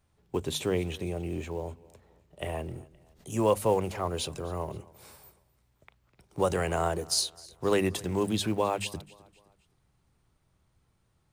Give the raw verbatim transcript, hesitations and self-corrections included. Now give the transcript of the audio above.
with the strange, the unusual, and U F O encounters of their own. Whether or not it's related to the movies we watch, the